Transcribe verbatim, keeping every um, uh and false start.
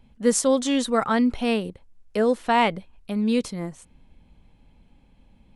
The soldiers were unpaid, ill-fed, and mutinous.